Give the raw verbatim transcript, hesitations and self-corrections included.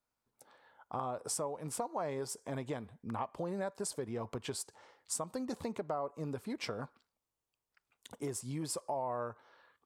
Uh, so in some ways, and again, not pointing at this video, but just something to think about in the future, is use our